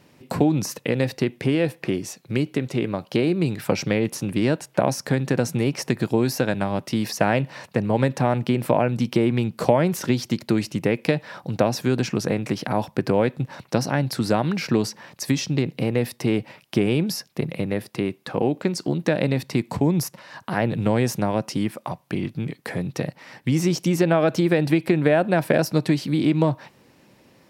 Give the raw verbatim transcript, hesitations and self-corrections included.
Kunst, N F T, P F Ps mit dem Thema Gaming verschmelzen wird, das könnte das nächste größere Narrativ sein, denn momentan gehen vor allem die Gaming-Coins richtig durch die Decke und das würde schlussendlich auch bedeuten, dass ein Zusammenschluss zwischen den N F T-Games, den N F T-Tokens und der N F T-Kunst ein neues Narrativ abbilden könnte. Wie sich diese Narrative entwickeln werden, erfährst du natürlich wie immer